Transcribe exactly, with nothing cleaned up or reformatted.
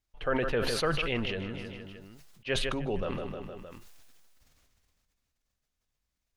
alternative search engines, just Google them.